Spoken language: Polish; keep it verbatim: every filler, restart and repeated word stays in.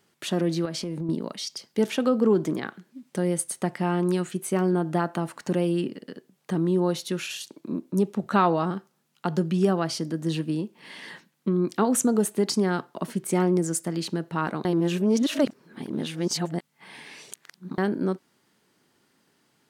przerodziła się w miłość. pierwszego grudnia to jest taka nieoficjalna data, w której ta miłość już nie pukała, a dobijała się do drzwi. A ósmego stycznia oficjalnie zostaliśmy parą. No